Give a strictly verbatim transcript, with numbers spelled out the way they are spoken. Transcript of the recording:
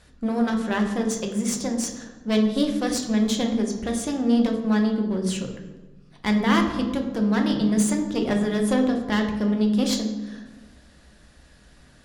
known of Raphael's existence when he first mentioned his pressing need of money to Bulstrode, and that he took the money innocently as a result of that communication